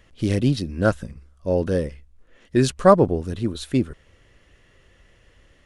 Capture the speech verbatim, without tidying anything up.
He had eaten nothing all day. It is probable that he was feverish.